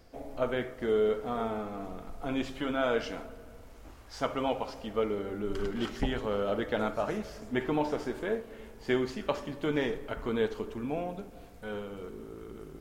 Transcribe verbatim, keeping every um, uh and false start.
avec euh, un, un espionnage simplement parce qu'il va l'écrire avec Alain Paris. Mais comment ça s'est fait? C'est aussi parce qu'il tenait à connaître tout le monde, euh,